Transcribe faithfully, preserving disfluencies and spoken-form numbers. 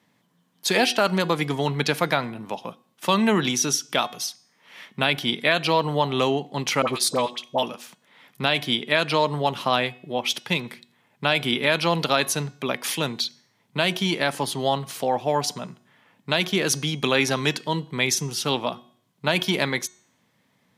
Zuerst starten wir aber wie gewohnt mit der vergangenen Woche. Folgende Releases gab es: Nike Air Jordan eins Low und Travis Scott Olive, Nike Air Jordan eins High Washed Pink, Nike Air Jordan dreizehn Black Flint, Nike Air Force One Four Horsemen, Nike S B Blazer mit und Mason Silver, Nike M X